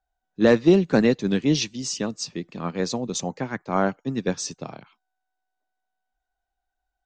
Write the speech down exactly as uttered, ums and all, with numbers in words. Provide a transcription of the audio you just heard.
La ville connaît une riche vie scientifique en raison de son caractère universitaire.